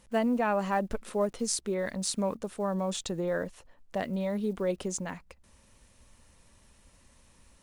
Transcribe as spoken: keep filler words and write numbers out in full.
Then Galahad put forth his spear and smote the foremost to the earth, that near he brake his neck.